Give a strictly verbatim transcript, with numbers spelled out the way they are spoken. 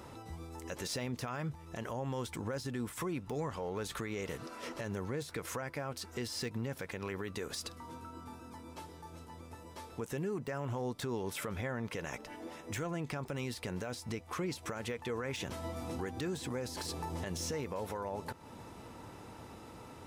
At the same time, an almost residue-free borehole is created, and the risk of frackouts is significantly reduced. With the new downhole tools from Heron Connect, drilling companies can thus decrease project duration, reduce risks, and save overall costs.